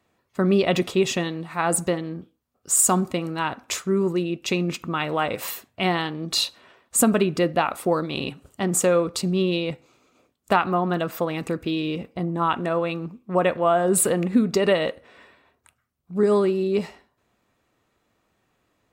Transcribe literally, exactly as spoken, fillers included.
for me, education has been something that truly changed my life, and somebody did that for me. And so to me, that moment of philanthropy and not knowing what it was and who did it really